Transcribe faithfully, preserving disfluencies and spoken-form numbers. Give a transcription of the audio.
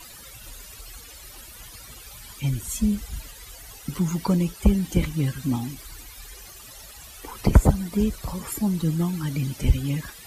Ainsi, vous vous connectez intérieurement. Vous descendez profondément à l'intérieur